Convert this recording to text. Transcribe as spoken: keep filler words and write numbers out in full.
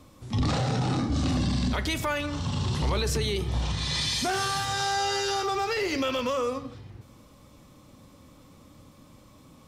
Ok, fine. On va l'essayer. Maman, maman, maman.